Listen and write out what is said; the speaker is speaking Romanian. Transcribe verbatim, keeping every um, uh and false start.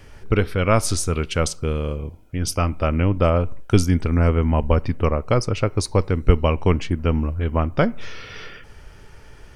prefera să se răcească instantaneu, dar câți dintre noi avem abatitor acasă, așa că scoatem pe balcon și dăm la evantai.